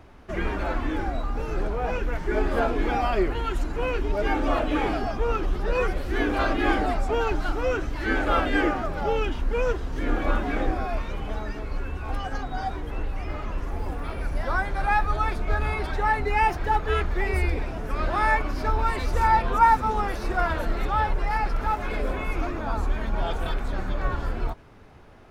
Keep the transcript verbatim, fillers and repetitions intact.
Join the revolutionists, join the S W P. One solution, revolution. Join the S W P.